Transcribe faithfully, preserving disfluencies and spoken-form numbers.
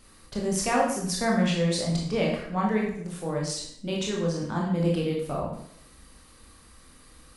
To the scouts and skirmishers and to Dick, wandering through the forest, nature was an unmitigated foe.